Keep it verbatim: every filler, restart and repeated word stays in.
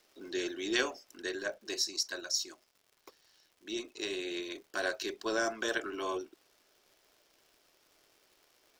del video de la desinstalación. Bien, eh, para que puedan ver lo,